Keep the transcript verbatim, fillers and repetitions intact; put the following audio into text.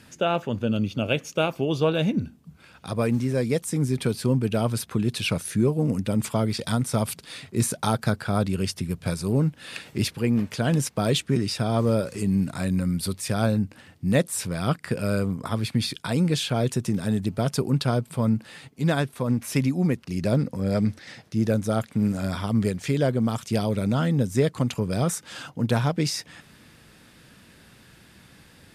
darf und wenn er nicht nach rechts darf, wo soll er hin? Aber in dieser jetzigen Situation bedarf es politischer Führung und dann frage ich ernsthaft, ist A K K die richtige Person? Ich bringe ein kleines Beispiel. Ich habe in einem sozialen Netzwerk, äh, habe ich mich eingeschaltet in eine Debatte unterhalb von, innerhalb von C D U-Mitgliedern, ähm, die dann sagten, äh, haben wir einen Fehler gemacht, ja oder nein? Sehr kontrovers. Und da habe ich